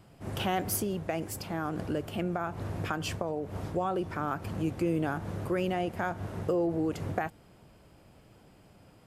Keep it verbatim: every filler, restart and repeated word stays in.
Campsie, Bankstown, Lakemba, Punchbowl, Wiley Park, Yagoona, Greenacre, Earlwood, Bath.